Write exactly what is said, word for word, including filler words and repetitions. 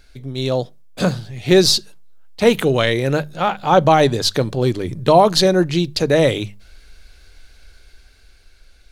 meal. His takeaway, and I, I buy this completely. Dog's Energy today